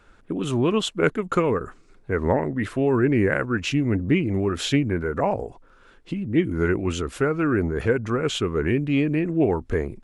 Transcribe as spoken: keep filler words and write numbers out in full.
It was a little speck of color, and long before any average human being would have seen it at all, he knew that it was a feather in the headdress of an Indian in war paint.